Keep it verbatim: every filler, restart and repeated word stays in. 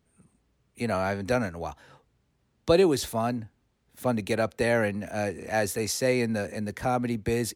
you know, I haven't done it in a while. But it was fun, fun to get up there. And uh, as they say in the in the comedy biz,